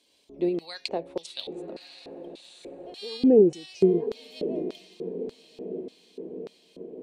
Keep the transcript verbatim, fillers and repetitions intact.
doing work that fulfills them. Eu mesmo tinha.